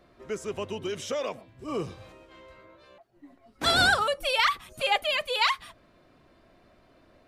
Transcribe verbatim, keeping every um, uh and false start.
بصفة ضيف شرف. أوه تيا تيا تيا تيا